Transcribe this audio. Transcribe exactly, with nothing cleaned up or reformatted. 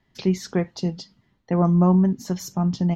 scripted, there were moments of spontaneity.